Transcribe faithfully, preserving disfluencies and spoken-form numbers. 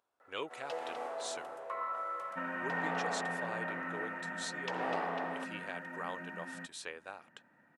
No captain, sir, would be justified in going to sea at all if he had ground enough to say that.